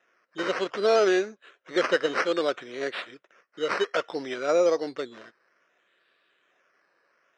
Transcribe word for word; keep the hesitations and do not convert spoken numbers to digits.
Desafortunadament, aquesta cançó no va tenir èxit i va ser acomiadada de la companyia.